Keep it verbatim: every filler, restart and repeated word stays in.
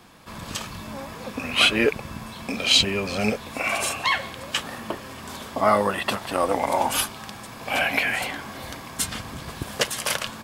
See it? The seal's in it. I already took the other one off. Okay.